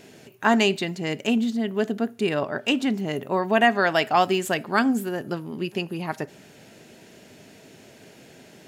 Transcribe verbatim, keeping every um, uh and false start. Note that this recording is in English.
unagented, agented with a book deal, or agented, or whatever, like all these like rungs that we think we have to